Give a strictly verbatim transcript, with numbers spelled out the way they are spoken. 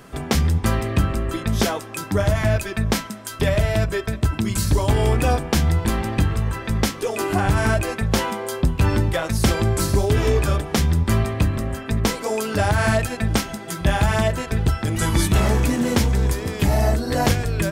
Reach out and grab it, dab it. We grown up, don't hide it. Got something rolled up, we gon' light it, united, and then we smoking it.